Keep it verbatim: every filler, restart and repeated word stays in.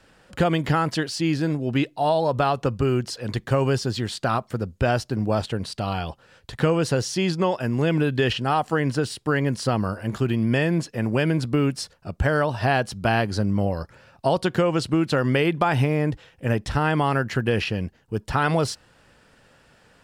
Upcoming concert season will be all about the boots, and Tecovas is your stop for the best in Western style. Tecovas has seasonal and limited edition offerings this spring and summer, including men's and women's boots, apparel, hats, bags, and more. All Tecovas boots are made by hand in a time-honored tradition with timeless